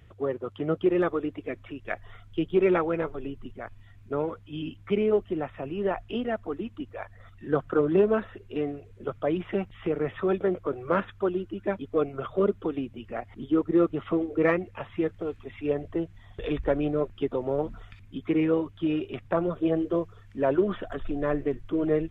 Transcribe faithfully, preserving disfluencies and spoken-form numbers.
acuerdos, que no quiere la política chica, que quiere la buena política, ¿no? Y creo que la salida era política. Los problemas en los países se resuelven con más política y con mejor política. Y yo creo que fue un gran acierto del presidente el camino que tomó, y creo que estamos viendo la luz al final del túnel.